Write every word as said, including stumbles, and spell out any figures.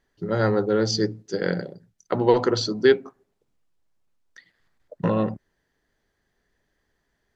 اسمها مدرسة آه، أبو بكر الصديق. آه.